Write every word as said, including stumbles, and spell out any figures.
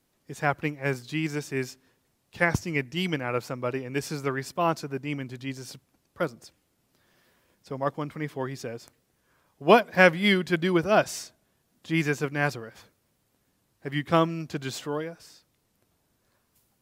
is happening as Jesus is casting a demon out of somebody, and this is the response of the demon to Jesus' presence. So Mark one twenty-four, he says, "What have you to do with us, Jesus of Nazareth? Have you come to destroy us?